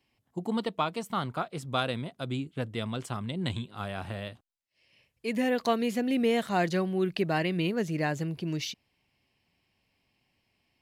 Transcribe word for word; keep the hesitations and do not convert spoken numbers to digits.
हुकूमत पाकिस्तान का इस बारे में अभी रद्द-ए-अमल सामने नहीं आया है। इधर कौमी असम्बली में खारजा उमूर के बारे में वज़ीर आज़म की मुश